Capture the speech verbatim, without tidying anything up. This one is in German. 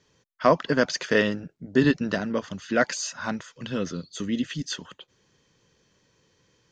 Haupterwerbsquellen bildeten der Anbau von Flachs, Hanf und Hirse sowie die Viehzucht.